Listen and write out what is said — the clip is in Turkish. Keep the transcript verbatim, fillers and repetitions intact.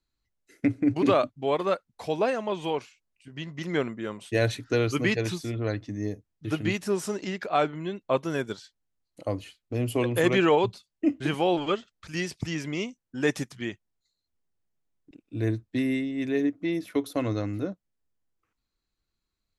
Bu da bu arada kolay ama zor. Bil- bilmiyorum, biliyor musun? Diğer şıklar The arasında Beatles, karıştırır belki diye The düşündüm. Beatles'ın ilk albümünün adı nedir? Al işte. Benim sorduğum soru Abbey Road, Revolver, Please Please Me, Let It Be. Let It Be, Let It Be çok sonradandı.